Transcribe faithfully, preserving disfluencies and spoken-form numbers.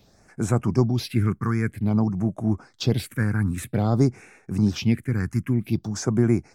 Za tu dobu stihl projet na notebooku čerstvé ranní zprávy, v nichž některé titulky působily